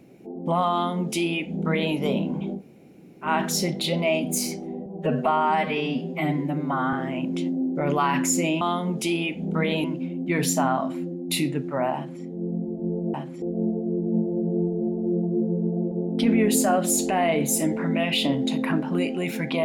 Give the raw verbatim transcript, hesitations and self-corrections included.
Long, deep breathing oxygenates the body and the mind, relaxing. Long, deep breathing yourself to the breath. breath. Give yourself space and permission to completely forget